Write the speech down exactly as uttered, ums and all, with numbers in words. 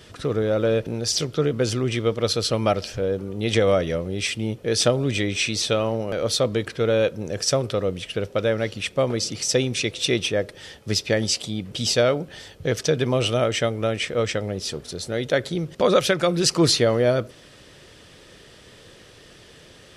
Struktury, ale struktury bez ludzi po prostu są martwe, nie działają. Jeśli są ludzie, jeśli są osoby, które chcą to robić, które wpadają na jakiś pomysł i chce im się chcieć, jak Wyspiański pisał, wtedy można osiągnąć, osiągnąć sukces. No i takim, poza wszelką dyskusją, ja